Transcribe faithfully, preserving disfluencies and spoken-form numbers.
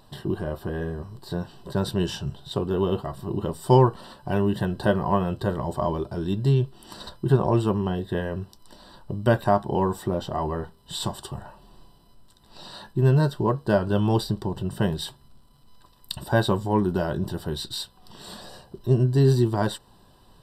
we have uh, the transmission. So there we have we have four, and we can turn on and turn off our L E D. We can also make um, a backup or flash our software. In a network, there are the most important things. First of all, there are interfaces. In this device,